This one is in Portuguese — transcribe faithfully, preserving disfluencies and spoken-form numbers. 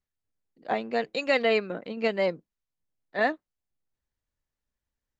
Ah, engan- enganei-me, enganei-me. Hã?